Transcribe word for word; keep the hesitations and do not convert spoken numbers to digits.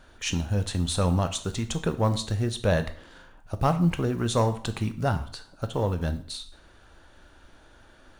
Action hurt him so much that he took at once to his bed, apparently resolved to keep that, at all events.